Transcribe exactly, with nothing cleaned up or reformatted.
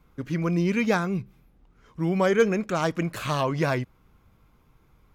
คือพิมพ์วันนี้หรือยังรู้ไหมเรื่องนั้นกลายเป็นข่าวใหญ่